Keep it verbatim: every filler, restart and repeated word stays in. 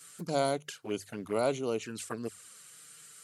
Backed with congratulations from the